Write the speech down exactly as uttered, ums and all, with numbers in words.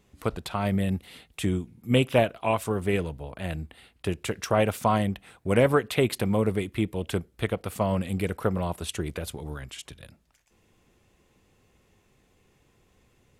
put the time in to make that offer available and to, to try to find whatever it takes to motivate people to pick up the phone and get a criminal off the street. That's what we're interested in.